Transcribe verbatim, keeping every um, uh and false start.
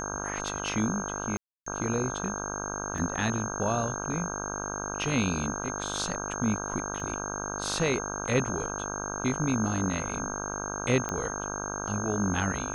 gratitude, he ejaculated, and added wildly, Jane, accept me quickly. Say, Edward, give me my name. Edward, I will marry you.